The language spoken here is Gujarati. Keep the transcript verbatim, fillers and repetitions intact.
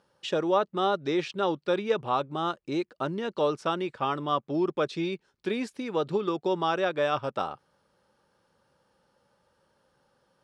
શરૂઆતમાં દેશના ઉત્તરીય ભાગમાં એક અન્ય કોલસાની ખાણમાં પૂર પછી ત્રીસથી વધુ લોકો માર્યા ગયા હતા.